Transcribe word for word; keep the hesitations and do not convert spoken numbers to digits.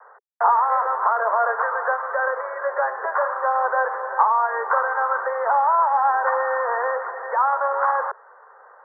हर हर शिव शंकर नीलकंठ गंगाधर आए शरणम तिहारे ज्ञान